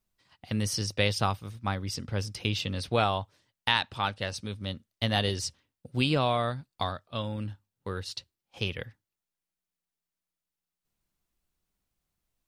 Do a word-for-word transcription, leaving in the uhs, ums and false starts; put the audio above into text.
and this is based off of my recent presentation as well at Podcast Movement, and that is, we are our own worst hater.